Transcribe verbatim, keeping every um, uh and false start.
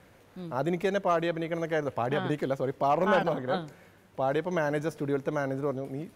അതെനിക്ക് തന്നെ പാടി അഭിനയിക്കണം എന്നൊക്കെ ആയിരുന്നു. പാടി അഭിനയിക്കില്ല, സോറി, പാടണമെന്നായിരുന്നു ആഗ്രഹം. പാടിയപ്പോൾ മാനേജർ, സ്റ്റുഡിയോയിലത്തെ മാനേജർ പറഞ്ഞു, നീ